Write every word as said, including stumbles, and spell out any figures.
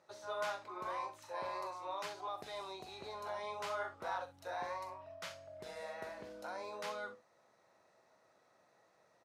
So I can maintain, as long as my family eating, I ain't worried about a thing. Yeah, I ain't worried.